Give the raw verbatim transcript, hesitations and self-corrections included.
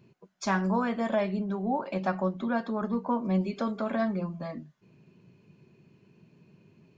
Txango ederra egin dugu eta konturatu orduko mendi tontorrean geunden.